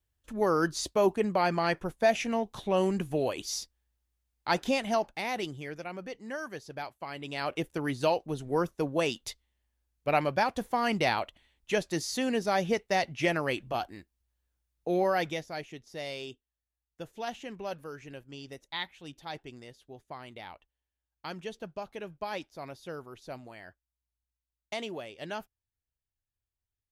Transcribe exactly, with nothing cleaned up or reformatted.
words spoken by my professional cloned voice. I can't help adding here that I'm a bit nervous about finding out if the result was worth the wait. But I'm about to find out just as soon as I hit that generate button. Or I guess I should say, the flesh and blood version of me that's actually typing this will find out. I'm just a bucket of bytes on a server somewhere. Anyway, enough.